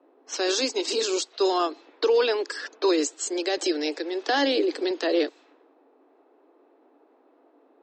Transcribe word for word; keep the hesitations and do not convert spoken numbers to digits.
В своей жизни вижу, что троллинг, то есть негативные комментарии или комментарии